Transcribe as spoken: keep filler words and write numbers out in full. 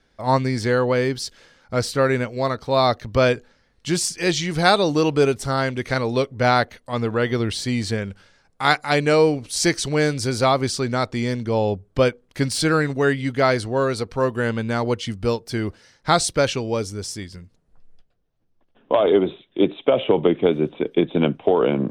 on these airwaves uh, starting at one o'clock. But just as you've had a little bit of time to kind of look back on the regular season, I, I know six wins is obviously not the end goal, but considering where you guys were as a program and now what you've built to, how special was this season? Well, it was. It's special because it's it's an important